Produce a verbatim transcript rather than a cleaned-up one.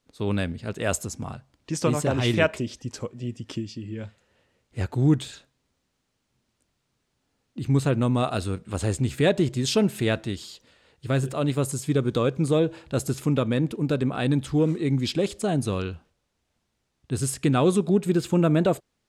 So nämlich, als erstes Mal. Die ist doch die noch ist gar nicht heilig. fertig, die, die, die Kirche hier. Ja, gut. Ich muss halt nochmal, also, was heißt nicht fertig? Die ist schon fertig. Ich weiß jetzt auch nicht, was das wieder bedeuten soll, dass das Fundament unter dem einen Turm irgendwie schlecht sein soll. Das ist genauso gut wie das Fundament auf